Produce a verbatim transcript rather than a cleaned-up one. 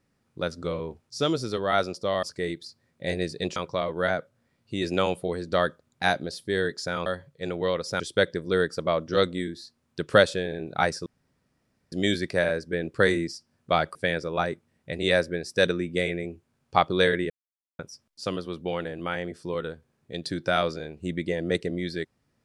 Let's go. Summers is a rising star escapes and his intro cloud rap. He is known for his dark atmospheric sound in the world of sound perspective lyrics about drug use, depression, and isolation. His music has been praised by fans alike, and he has been steadily gaining popularity. Summers was born in Miami, Florida in two thousand. He began making music